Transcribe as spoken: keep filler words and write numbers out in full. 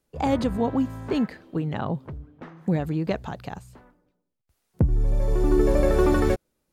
edge of what we think we know, wherever you get podcasts.